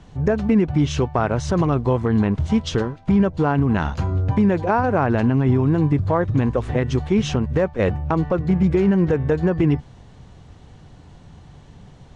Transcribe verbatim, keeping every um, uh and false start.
Dagbenepisyo para sa mga government teacher, pinaplano na. Pinag-aaralan na ngayon ng Department of Education, DepEd, ang pagbibigay ng dagdag na benepisyo